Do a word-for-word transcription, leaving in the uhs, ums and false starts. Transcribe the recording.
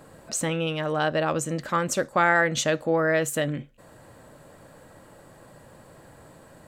Singing, I love it. I was in concert choir and show chorus, and